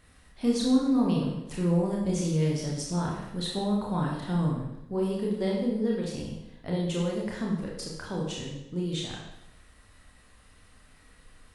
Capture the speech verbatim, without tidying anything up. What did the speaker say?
His one longing through all the busy years of his life was for a quiet home, where he could live in liberty and enjoy the comforts of cultured leisure.